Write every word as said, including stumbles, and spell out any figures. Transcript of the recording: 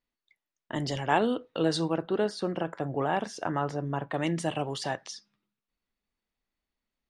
En general, les obertures són rectangulars amb els emmarcaments arrebossats.